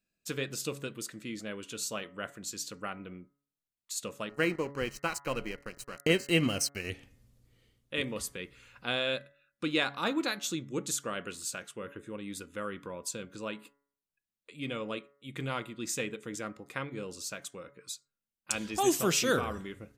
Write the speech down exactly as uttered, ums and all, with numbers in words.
of it, the stuff that was confusing there was just like references to random stuff, like Rainbow Bridge. That's got to be a Prince reference. It, it must be. It must be. Uh, but yeah, I would actually would describe her as a sex worker if you want to use a very broad term, because like, you know, like you can arguably say that, for example, camp girls are sex workers. And is oh, this for sure. Far removed?